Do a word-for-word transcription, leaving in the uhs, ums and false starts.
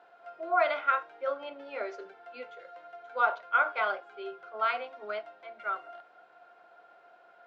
four and a half billion years into the future to watch our galaxy colliding with Andromeda.